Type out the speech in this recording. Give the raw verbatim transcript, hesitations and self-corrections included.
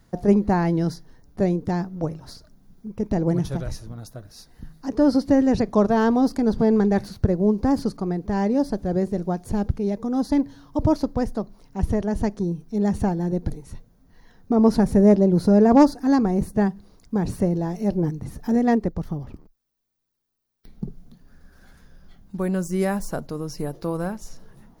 treinta años, treinta vuelos. ¿Qué tal? Buenas Muchas tardes. Muchas gracias, buenas tardes. A todos ustedes les recordamos que nos pueden mandar sus preguntas, sus comentarios a través del WhatsApp que ya conocen o, por supuesto, hacerlas aquí en la sala de prensa. Vamos a cederle el uso de la voz a la maestra Marcela Hernández. Adelante, por favor. Buenos días a todos y a todas.